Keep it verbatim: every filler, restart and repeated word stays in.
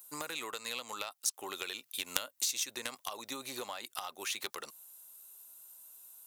മ്യാൻമറിലുടനീളമുള്ള സ്കൂളുകളിൽ ഇന്ന് ശിശുദിനം ഔദ്യോഗികമായി ആഘോഷിക്കപ്പെടുന്നു.